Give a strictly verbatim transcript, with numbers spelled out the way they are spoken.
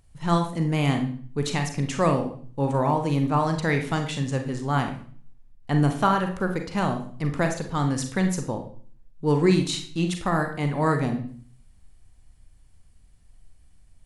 health in man, which has control over all the involuntary functions of his life. And the thought of perfect health impressed upon this principle will reach each part and organ